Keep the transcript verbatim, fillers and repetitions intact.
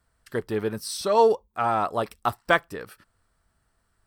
descriptive, and it's so uh, like effective.